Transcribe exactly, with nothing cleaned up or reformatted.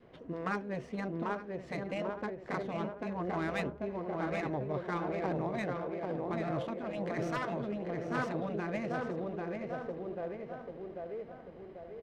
más de ciento setenta casos activos nuevamente. Habíamos bajado a noventa. Cuando nosotros ingresamos, ingresamos, segunda vez, segunda vez, segunda vez, segunda vez.